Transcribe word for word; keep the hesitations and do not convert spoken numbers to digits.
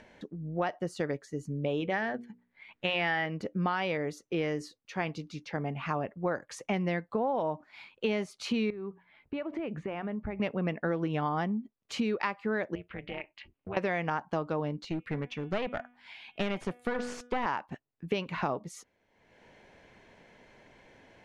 what the cervix is made of. And Myers is trying to determine how it works. And their goal is to be able to examine pregnant women early on to accurately predict whether or not they'll go into premature labor. And it's a first step, Vink hopes,